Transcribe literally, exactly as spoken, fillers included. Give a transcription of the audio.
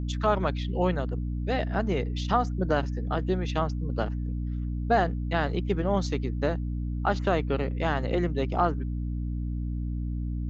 çıkarmak için oynadım ve hani şans mı dersin, acemi şanslı mı dersin? Ben yani iki bin on sekizde aşağı yukarı yani elimdeki az bir